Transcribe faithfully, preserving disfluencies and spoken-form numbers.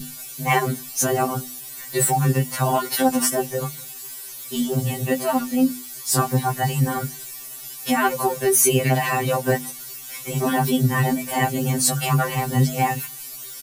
Men, sa jag, du får väl betalt för att ha ställt upp. Ingen betalning, sa författarinnan. Kan kompensera det här jobbet. Det är bara vinnaren i tävlingen som kan vara hem en hjälp.